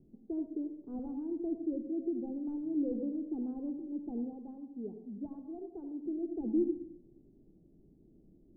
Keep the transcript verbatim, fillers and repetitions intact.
सबसे आह्वान पर क्षेत्र के गणमान्य लोगों ने समारोह में कन्यादान किया। जागरण कमेटी ने सभी